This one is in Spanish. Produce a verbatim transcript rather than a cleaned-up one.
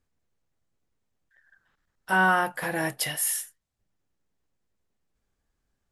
Ah, carachas.